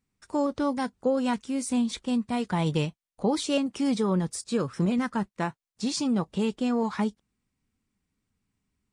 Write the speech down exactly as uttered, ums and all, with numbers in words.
高等学校野球選手権大会で甲子園球場の土を踏めなかった自身の経験を背景。